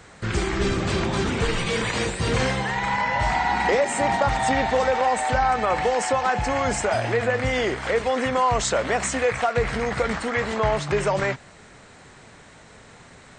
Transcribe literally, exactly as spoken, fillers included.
Et c'est parti pour le Grand Slam. Bonsoir à tous les amis et bon dimanche. Merci d'être avec nous comme tous les dimanches désormais.